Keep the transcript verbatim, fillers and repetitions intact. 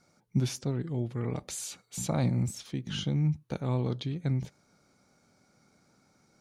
The story overlaps science fiction, theology, and